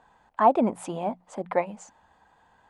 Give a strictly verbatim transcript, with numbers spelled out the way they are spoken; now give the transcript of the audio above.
"I didn't see it," said Grace.